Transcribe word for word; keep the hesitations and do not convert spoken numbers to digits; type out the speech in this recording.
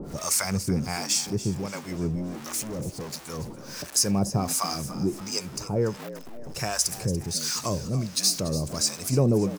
A Fantasy and Ash. This is one that we reviewed a few episodes ago. It's in my top five with the entire cast of characters. Oh, let me just start off by saying, if you don't know what